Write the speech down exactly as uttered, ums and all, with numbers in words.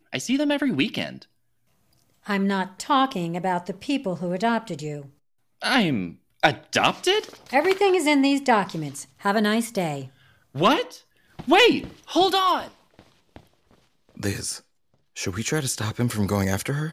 I see them every weekend. I'm not talking about the people who adopted you. I'm adopted? Everything is in these documents. Have a nice day. What? Wait, hold on! Liz, should we try to stop him from going after her?